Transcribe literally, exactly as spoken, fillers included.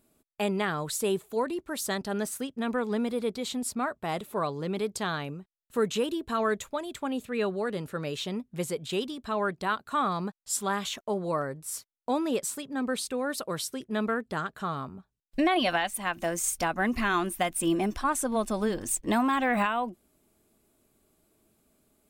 And now save forty percent on the Sleep Number limited edition smart bed for a limited time. For J D Power twenty twenty-three award information, visit j d power dot com slash awards. Only at Sleep Number stores or sleep number dot com. Many of us have those stubborn pounds that seem impossible to lose, no matter how